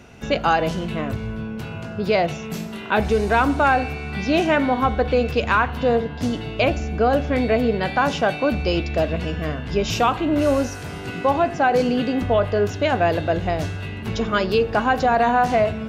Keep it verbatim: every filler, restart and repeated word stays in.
से आ रही हैं। यस, अर्जुन रामपाल ये है मोहब्बतें के एक्टर की एक्स गर्लफ्रेंड रही नताशा को डेट कर रहे हैं। ये शॉकिंग न्यूज बहुत सारे लीडिंग पोर्टल्स पे अवेलेबल है, जहां ये कहा जा रहा है